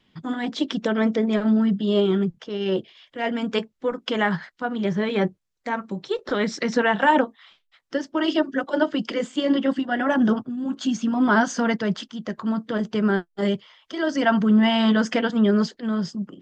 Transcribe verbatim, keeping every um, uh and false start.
Uno de chiquito no entendía muy bien que realmente por qué la familia se veía tan poquito, es, eso era raro. Entonces, por ejemplo, cuando fui creciendo, yo fui valorando muchísimo más, sobre todo de chiquita, como todo el tema de que los dieran buñuelos, que los niños nos, nos